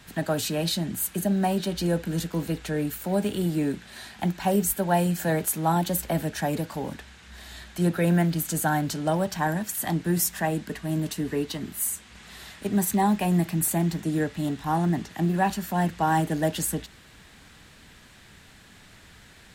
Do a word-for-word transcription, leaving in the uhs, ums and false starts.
negotiations is a major geopolitical victory for the E U and paves the way for its largest ever trade accord. The agreement is designed to lower tariffs and boost trade between the two regions. It must now gain the consent of the European Parliament and be ratified by the legislature.